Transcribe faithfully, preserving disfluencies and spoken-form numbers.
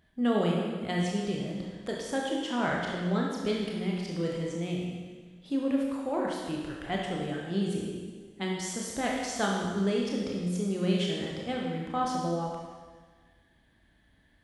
Knowing, as he did, that such a charge had once been connected with his name, he would of course be perpetually uneasy, and suspect some latent insinuation at every possible op-